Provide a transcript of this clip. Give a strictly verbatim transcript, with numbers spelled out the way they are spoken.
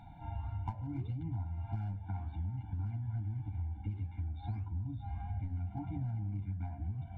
We do five thousand nine hundred eighty-two circles in the forty-nine meter band.